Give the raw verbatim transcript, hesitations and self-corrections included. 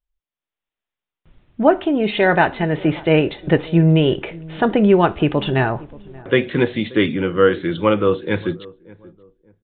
What can you share about Tennessee State that's unique, something you want people to know? I think Tennessee State University is one of those institutions